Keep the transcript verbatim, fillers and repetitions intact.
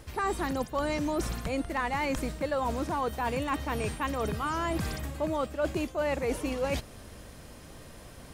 Casa no podemos entrar a decir que lo vamos a botar en la caneca normal, como otro tipo de residuo de